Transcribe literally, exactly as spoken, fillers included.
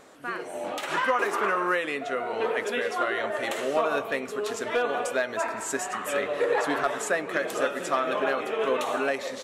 The product's been a really enjoyable experience for our young people. One of the things which is important to them is consistency. So we've had the same coaches every time, they've been able to build a relationship